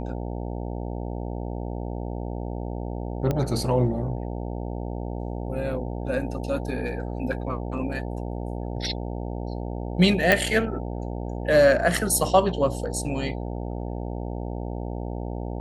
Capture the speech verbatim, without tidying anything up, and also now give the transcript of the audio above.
فكرة إسراء والمعراج. واو، لا انت طلعت عندك معلومات. مين اخر آه اخر صحابي توفى اسمه ايه؟